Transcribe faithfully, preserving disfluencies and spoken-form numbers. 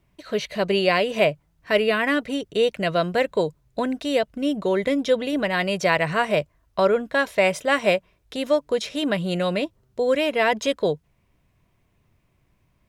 खुशखबरी आई है, हरियाणा भी एक नवंबर को उनकी अपनी गोल्डन जुबली मनाने जा रहा है और उनका फैसला है कि वो कुछ ही महीनों में पूरे राज्य को